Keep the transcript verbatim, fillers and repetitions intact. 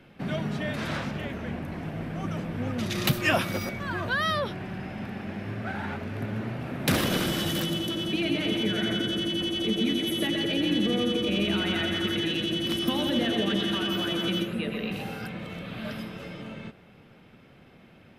No chance of escaping. Oh no! Oh! B N A Bureau. If you suspect any rogue A I activity, call the NetWatch hotline immediately.